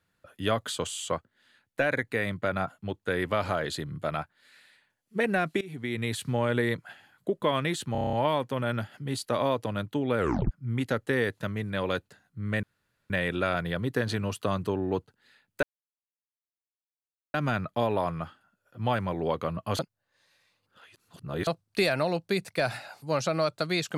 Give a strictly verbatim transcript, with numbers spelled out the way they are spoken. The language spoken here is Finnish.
jaksossa tärkeimpänä, mutta ei vähäisimpänä. Mennään pihviin, Ismo, eli kuka on Ismo Aaltonen, mistä Aaltonen tulee, mitä teet ja minne olet meneillään ja miten sinusta on tullut tämän alan maailmanluokan asia? No, tie on ollut pitkä. Voin sanoa, että viisikymmentä